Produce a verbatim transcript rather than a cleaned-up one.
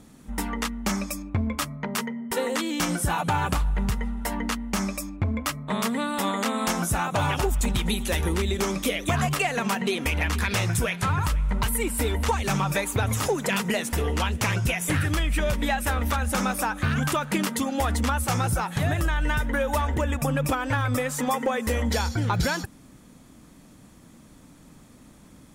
Sababa. Mm-hmm. Sababa. I move to the beat like we really don't care. When the girl on my day make them come and twerk. I see say while I'm a vex, but who just blessed no one can guess. It's me sure be as I'm fancy massa. You talking too much, massa massa. Me nana bre one poly bone pana me small boy danger. I brand.